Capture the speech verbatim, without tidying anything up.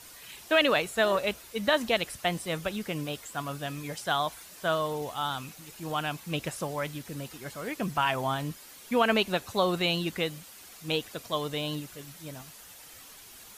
So anyway, so it, it does get expensive, but you can make some of them yourself. So um, if you want to make a sword, you can make it your sword. You can buy one. If you want to make the clothing, you could make the clothing. You could, you know,